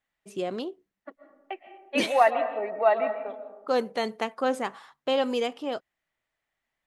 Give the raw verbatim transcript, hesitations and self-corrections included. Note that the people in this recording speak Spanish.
Sí, a mí, Igualito, igualito. con tanta cosa. Pero mira que